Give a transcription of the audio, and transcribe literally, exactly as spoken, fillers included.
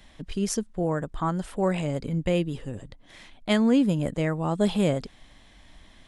a piece of board upon the forehead in babyhood, and leaving it there while the head